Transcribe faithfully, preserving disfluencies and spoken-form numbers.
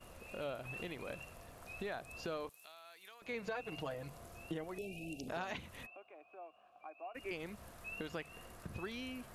Uh, anyway. Yeah, so, uh, you know what games I've been playing? Yeah, what games have you been playing? Uh, okay, so, I bought a game. It was like three...